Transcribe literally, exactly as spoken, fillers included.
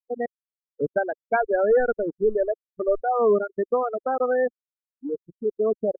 Está la calle abierta, el cielo explotado durante toda la tarde. diecisiete ocho